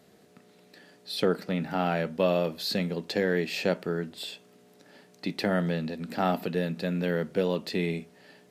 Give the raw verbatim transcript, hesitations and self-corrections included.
circling high above Singletary shepherds, determined and confident in their ability